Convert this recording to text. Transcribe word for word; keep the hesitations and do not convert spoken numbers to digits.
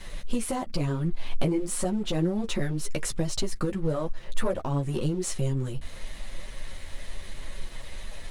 He sat down and in some general terms expressed his goodwill toward all the Ames family.